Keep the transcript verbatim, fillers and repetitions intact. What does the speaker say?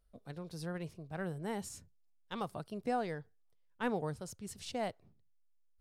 I don't deserve anything better than this. I'm a fucking failure. I'm a worthless piece of shit.